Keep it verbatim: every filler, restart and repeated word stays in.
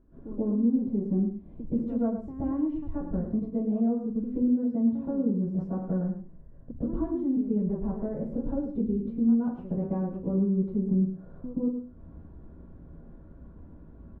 or rheumatism, is to rub Spanish pepper into the nails of the fingers and toes of the sufferer. The pungency of the pepper is supposed to be too much for the gout or rheumatism,